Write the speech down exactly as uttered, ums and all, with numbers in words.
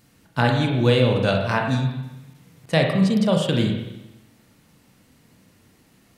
阿一无 L 的阿一，在空间教室里，